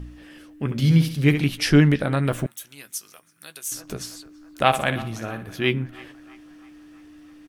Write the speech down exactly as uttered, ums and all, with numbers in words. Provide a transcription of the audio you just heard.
und die nicht wirklich schön miteinander funktionieren zusammen. Das, das darf eigentlich nicht sein. Deswegen